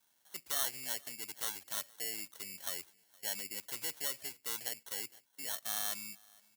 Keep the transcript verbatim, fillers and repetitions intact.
Surprisingly, I think that the Chargers kind of fully cleaned house while making it, because this was his third head coach. Yeah. Um,